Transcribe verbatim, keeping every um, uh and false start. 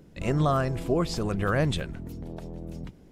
inline four-cylinder engine,